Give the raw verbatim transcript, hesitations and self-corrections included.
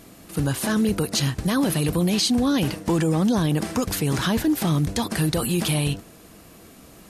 From a family butcher, now available nationwide. Order online at brookfield dash farm dot co dot uk.